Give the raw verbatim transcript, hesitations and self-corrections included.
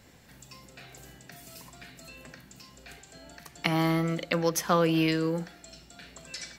And it will tell you